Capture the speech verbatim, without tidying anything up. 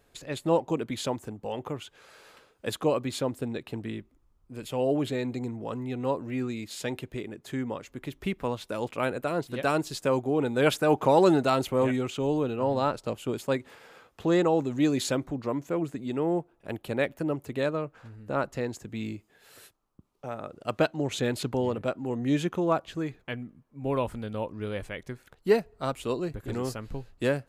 It's not going to be something bonkers. It's got to be something that can be, that's always ending in one. You're not really syncopating it too much because people are still trying to dance. The yep. dance is still going and they're still calling the dance while yep. you're soloing and all that stuff. So it's like playing all the really simple drum fills that you know and connecting them together. Mm-hmm. That tends to be uh, a bit more sensible yeah. and a bit more musical, actually. And more often than not, really effective. Yeah, absolutely. Because you know, it's simple. Yeah.